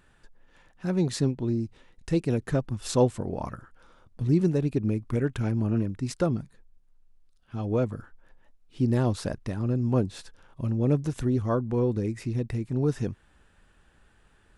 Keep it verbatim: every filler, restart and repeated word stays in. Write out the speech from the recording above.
having simply taken a cup of sulfur water, believing that he could make better time on an empty stomach. However, he now sat down and munched on one of the three hard-boiled eggs he had taken with him.